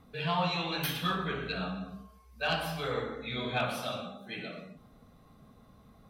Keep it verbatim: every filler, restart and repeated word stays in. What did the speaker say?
how you'll interpret them, that's where you have some freedom.